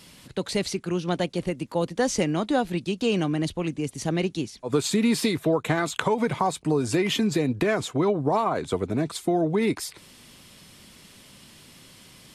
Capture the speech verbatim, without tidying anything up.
Εκτοξεύσει κρούσματα και θετικότητα σε Νότιο Αφρική και οι Ηνωμένες Πολιτείες της Αμερικής. The C D C forecasts COVID hospitalizations and deaths will rise over the next four weeks.